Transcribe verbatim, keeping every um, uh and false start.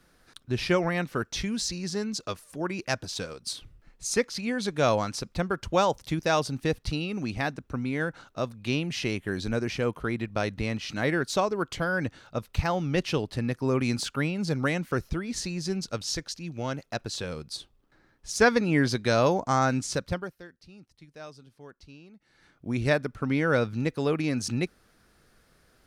The show ran for two seasons of forty episodes. Six years ago, on September twelfth, two thousand fifteen, we had the premiere of Game Shakers, another show created by Dan Schneider. It saw the return of Kel Mitchell to Nickelodeon screens and ran for three seasons of sixty-one episodes. Seven years ago, on September thirteenth, two thousand fourteen, we had the premiere of Nickelodeon's Nick